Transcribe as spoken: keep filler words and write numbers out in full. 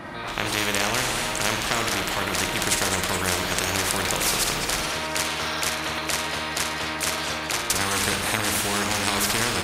I'm David Aller, and I'm proud to be part of the Eco-Struggle program at the Henry Ford Health System. And I work at Henry Ford Home Health Care.